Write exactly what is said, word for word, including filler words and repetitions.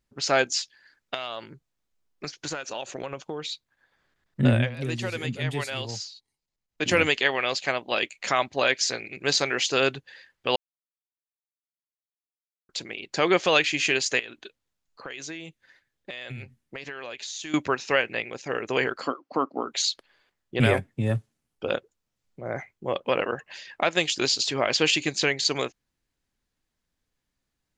besides, um, besides All for One, of course. Uh, mm-hmm. They try to make I'm everyone else. Evil. They try yeah. to make everyone else kind of like complex and misunderstood. But like, to me, Toga felt like she should have stayed crazy and mm. made her like super threatening with her the way her quirk works. You know. Yeah. yeah. But. Eh, whatever. I think this is too high, especially considering some of the